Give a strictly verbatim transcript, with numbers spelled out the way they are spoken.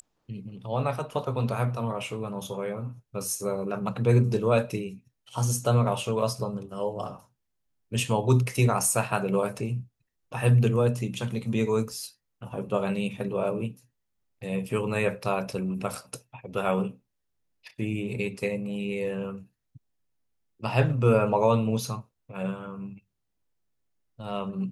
م- م. هو انا اخدت فتره كنت احب تامر عاشور وانا صغير، بس آه، لما كبرت دلوقتي حاسس تامر عاشور اصلا اللي هو مش موجود كتير على الساحه دلوقتي. بحب دلوقتي بشكل كبير ويجز، بحب اغانيه حلوه قوي. آه، في اغنيه بتاعه البخت بحبها قوي. في ايه تاني؟ آه، بحب مروان موسى.